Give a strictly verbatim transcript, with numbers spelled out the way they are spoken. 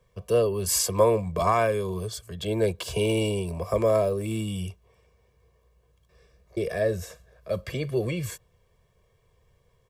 What's up with Simone Biles, Regina King, Muhammad Ali? As a people, we've